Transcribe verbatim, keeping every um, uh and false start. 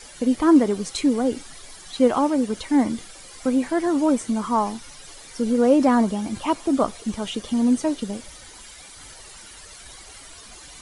but he found that it was too late. She had already returned, for he heard her voice in the hall. So he lay down again and kept the book until she came in search of it.